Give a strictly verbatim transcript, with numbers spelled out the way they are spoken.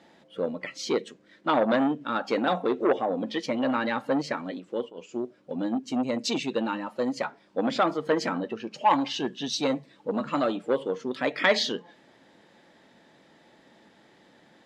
所以我们感谢主。那我们啊简单回顾哈，我们之前跟大家分享了以弗所书，我们今天继续跟大家分享。我们上次分享的就是创世之先，我们看到以弗所书它一开始